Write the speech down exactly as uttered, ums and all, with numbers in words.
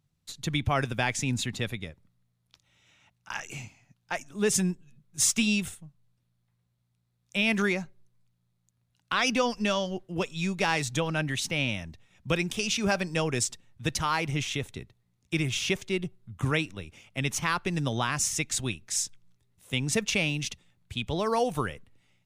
to be part of the vaccine certificate. I, I listen, Steve, Andrea, I don't know what you guys don't understand, but in case you haven't noticed, the tide has shifted. It has shifted greatly, and it's happened in the last six weeks. Things have changed. People are over it.